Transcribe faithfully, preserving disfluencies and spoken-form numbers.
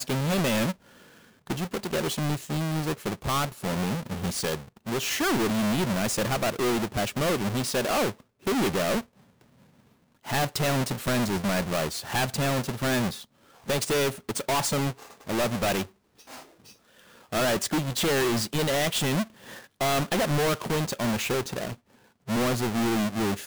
Hey man, could you put together some new theme music for the pod for me? And he said, well sure, what do you need? And I said, how about early Depeche Mode? And he said, oh, here you go. Have talented friends is my advice. Have talented friends. Thanks, Dave. It's awesome. I love you, buddy. All right, Squeaky Chair is in action. Um, I got Maura Quint on the show today. Maura's a really, really